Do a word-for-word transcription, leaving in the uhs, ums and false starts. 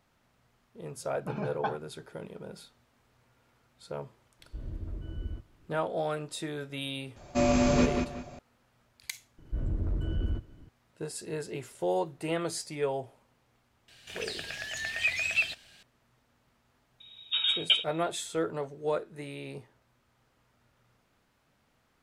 inside the middle where the zirconium is. So now on to the blade. This is a full Damasteel blade. Just, I'm not certain of what the